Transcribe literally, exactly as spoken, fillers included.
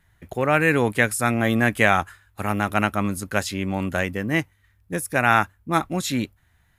来られるお客さんがいなきゃ、ほら、なかなか難しい問題でね。ですから、まあ、もし、